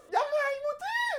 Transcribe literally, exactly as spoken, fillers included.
ยังไงมูตี้